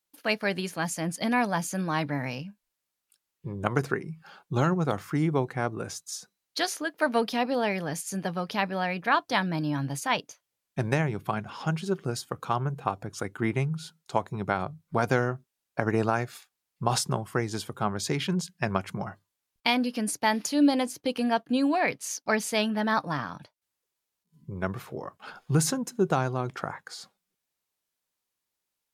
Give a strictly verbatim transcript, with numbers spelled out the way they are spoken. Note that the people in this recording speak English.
Way for these lessons in our lesson library. Number three, learn with our free vocab lists. Just look for vocabulary lists in the vocabulary drop-down menu on the site. And there you'll find hundreds of lists for common topics like greetings, talking about weather, everyday life, must-know phrases for conversations, and much more. And you can spend two minutes picking up new words or saying them out loud. Number four, listen to the dialogue tracks.